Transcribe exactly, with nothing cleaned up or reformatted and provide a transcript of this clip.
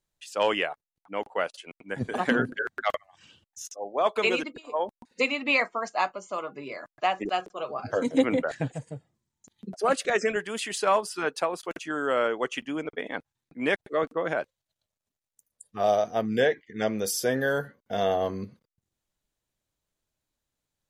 Oh yeah, no question. they're, they're so welcome they to the to be, show. They need to be our first episode of the year. That's yeah. that's what it was. Even better. So why don't you guys introduce yourselves? Uh, tell us what you're uh, what you do in the band. Nick, go, go ahead. Uh, I'm Nick, and I'm the singer. Um,